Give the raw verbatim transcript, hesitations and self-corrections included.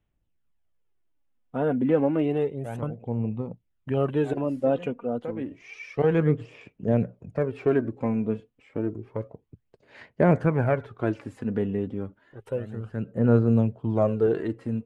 Aynen biliyorum ama yine Yani insan o konuda gördüğü yani zaman daha senin çok rahat oluyor. tabii şöyle bir yani tabii şöyle bir konuda şöyle bir fark. Yani tabii her tür kalitesini belli ediyor. E, tabii Yani ki. sen en azından kullandığı etin